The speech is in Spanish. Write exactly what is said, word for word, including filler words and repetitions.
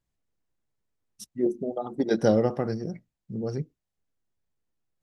Y es como una filetadora parecida, algo así.